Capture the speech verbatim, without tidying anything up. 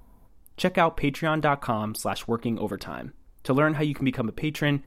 Check out patreon.com slash working overtime to learn how you can become a patron